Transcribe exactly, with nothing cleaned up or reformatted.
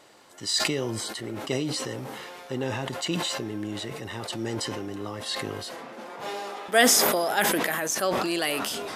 the skills to engage them. They know how to teach them in music and how to mentor them in life skills. Breast for Africa has helped me like